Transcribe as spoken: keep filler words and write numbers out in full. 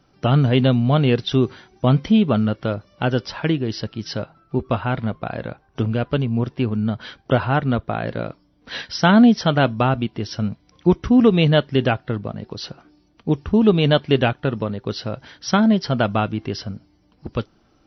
धन होइन मन हेर्छु पन्थी भन्न त आज छाडी गइसकिछ उपहार नपाएर, ढुङ्गा पनि मूर्ति हुन्न प्रहार नपाएर। सानै छँदा बा बितेछन्, ऊ ठूलो मेहनतले डाक्टर बनेको छ, ऊ ठूलो मेहनतले डाक्टर बनेको छ, सानै छँदा बा बितेछन्।